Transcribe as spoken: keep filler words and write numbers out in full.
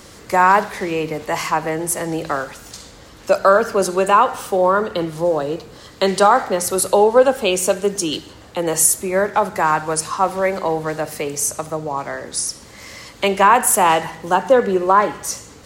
God created the heavens and the earth. The earth was without form and void, and darkness was over the face of the deep, and the Spirit of God was hovering over the face of the waters. And God said, "Let there be light,"